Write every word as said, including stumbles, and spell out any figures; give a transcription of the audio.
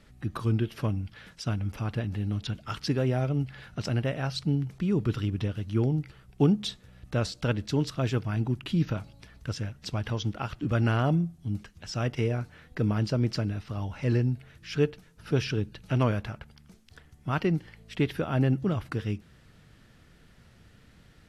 gegründet von seinem Vater in den neunzehnhundertachtziger Jahren als einer der ersten Biobetriebe der Region, und das traditionsreiche Weingut Kiefer, das er zweitausendacht übernahm und seither gemeinsam mit seiner Frau Helen Schritt für Schritt erneuert hat. Martin steht für einen unaufgeregten